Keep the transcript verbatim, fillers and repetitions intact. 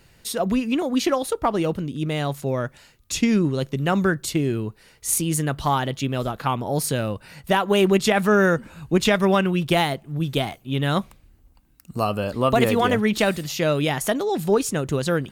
So we, you know, we should also probably open the email for two, like the number two, seasonapod at gmail dot com also. That way, whichever whichever one we get, we get, you know? Love it. Love But if you idea. want to reach out to the show, yeah, send a little voice note to us or an